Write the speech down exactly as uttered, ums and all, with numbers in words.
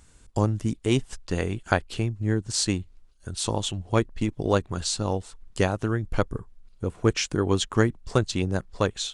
On the eighth day I came near the sea, and saw some white people like myself gathering pepper, of which there was great plenty in that place.